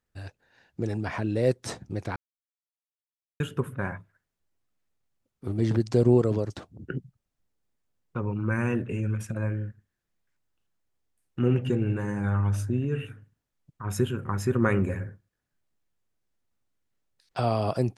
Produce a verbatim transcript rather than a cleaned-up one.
من المحلات متع... مش تفاح. مش بالضرورة برضو. طب أمال إيه مثلا؟ ممكن آه، عصير عصير عصير مانجا. اه انت